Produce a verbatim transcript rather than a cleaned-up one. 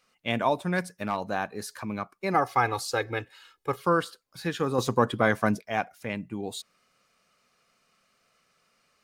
and alternates, and all that is coming up in our final segment. But first, today's show is also brought to you by our friends at FanDuel.